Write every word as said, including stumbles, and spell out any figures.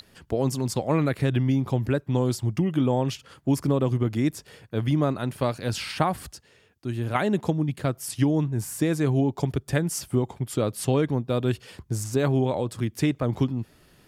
bei uns in unserer Online-Academy ein komplett neues Modul gelauncht, wo es genau darüber geht, wie man einfach es schafft, durch reine Kommunikation eine sehr, sehr hohe Kompetenzwirkung zu erzeugen und dadurch eine sehr hohe Autorität beim Kunden